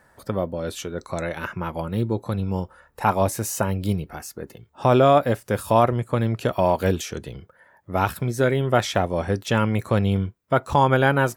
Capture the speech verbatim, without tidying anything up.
و باعث شده کارهای احمقانه‌ای بکنیم و تقاص سنگینی پس بدیم. حالا افتخار میکنیم که عاقل شدیم. وقت میذاریم و شواهد جمع میکنیم و کاملا از